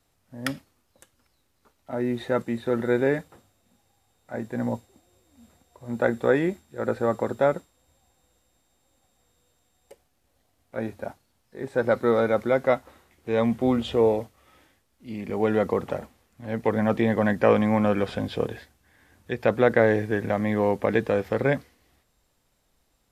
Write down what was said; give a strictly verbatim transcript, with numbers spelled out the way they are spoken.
¿Eh? Ahí ya pisó el relé, ahí tenemos contacto ahí y ahora se va a cortar. Ahí está, esa es la prueba de la placa, le da un pulso y lo vuelve a cortar, ¿eh? Porque no tiene conectado ninguno de los sensores. Esta placa es del amigo Paleta de Ferré.